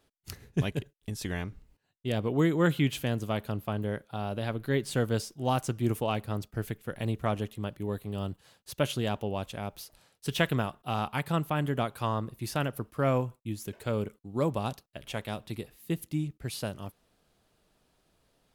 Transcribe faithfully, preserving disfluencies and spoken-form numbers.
like Instagram. Yeah, but we're, we're huge fans of Icon Finder. Uh, they have a great service, lots of beautiful icons, perfect for any project you might be working on, especially Apple Watch apps. So check them out, uh, icon finder dot com. If you sign up for Pro, use the code ROBOT at checkout to get fifty percent off.